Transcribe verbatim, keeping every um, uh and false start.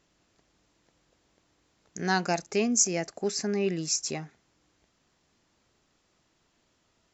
на гортензии откусанные листья